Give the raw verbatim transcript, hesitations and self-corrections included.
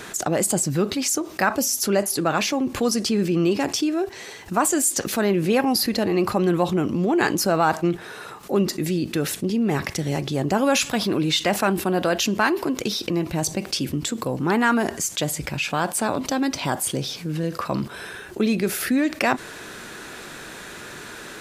Aber ist das wirklich so? Gab es zuletzt Überraschungen, positive wie negative? Was ist von den Währungshütern in den kommenden Wochen und Monaten zu erwarten? Und wie dürften die Märkte reagieren? Darüber sprechen Uli Stephan von der Deutschen Bank und ich in den Perspektiven to go. Mein Name ist Jessica Schwarzer und damit herzlich willkommen. Uli, gefühlt gab